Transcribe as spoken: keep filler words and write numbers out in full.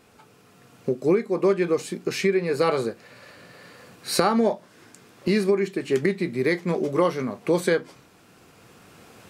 Ukoliko dođe do širenja zaraze, samo izvorište će biti direktno ugroženo. To se